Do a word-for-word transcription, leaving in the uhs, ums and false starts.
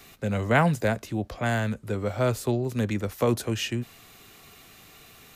Then around that, he will plan the rehearsals, maybe the photo shoot.